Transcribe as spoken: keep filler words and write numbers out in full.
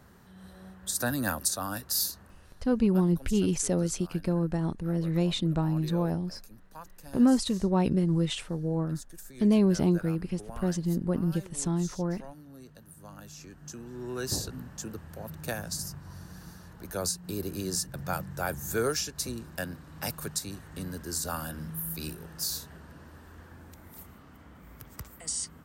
Standing outside... Toby wanted peace so as he could go about the reservation buying his oils. But most of the white men wished for war, and they was angry because the president wouldn't give the sign for it. I strongly advise you to listen to the podcast, because it is about diversity and equity in the design fields.